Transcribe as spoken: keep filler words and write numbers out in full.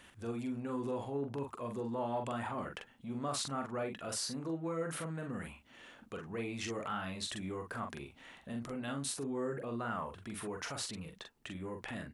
Though you know the whole book of the law by heart, you must not write a single word from memory, but raise your eyes to your copy and pronounce the word aloud before trusting it to your pen.